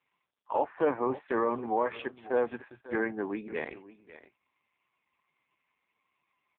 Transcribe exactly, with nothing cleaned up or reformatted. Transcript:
also host their own worship services during the weekday.